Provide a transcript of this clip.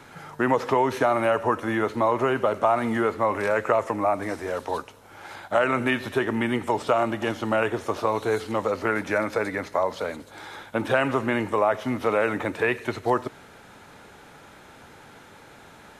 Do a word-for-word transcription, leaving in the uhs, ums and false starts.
We must close Shannon Airport to the U S military by banning U S military aircraft from landing at the airport. Ireland needs to take a meaningful stand against America's facilitation of Israeli genocide against Palestine. In terms of meaningful actions that Ireland can take to support the